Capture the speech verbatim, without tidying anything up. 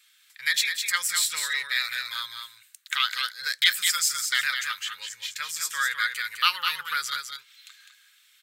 And then she, and she tells a story about her mum. The emphasis is about how drunk she was. And she tells a story about getting a ballerina present.